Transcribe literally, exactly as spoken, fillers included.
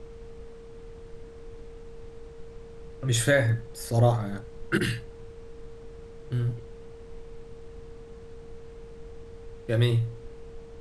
مش فاهم الصراحة يعني. مم. جميل.